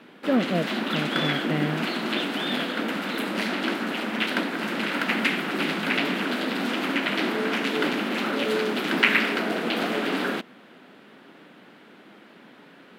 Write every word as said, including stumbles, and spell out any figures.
Don't let's talk about that.